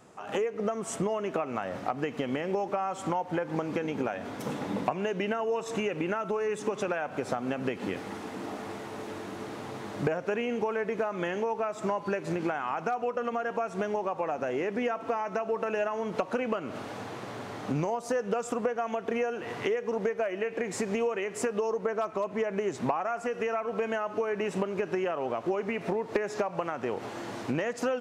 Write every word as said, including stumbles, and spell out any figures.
एकदम स्नो निकालना है। अब देखिए मैंगो का स्नो फ्लेक बन के निकला है, हमने बिना वॉश किए बिना धोए इसको चलाया आपके सामने। अब देखिए बेहतरीन क्वालिटी का मैंगो का स्नो फ्लेक्स निकला है। आधा बोतल हमारे पास मैंगो का पड़ा था, ये भी आपका आधा बोतल अराउंड तकरीबन नौ से दस रुपए का मटेरियल, एक रुपए का इलेक्ट्रिसिटी और एक से दो रुपए का कप या डिश, बारह से तेरह रुपए में आपको ये डिश बन के तैयार होगा। कोई भी फ्रूट टेस्ट का आप बनाते हो, नेचुरल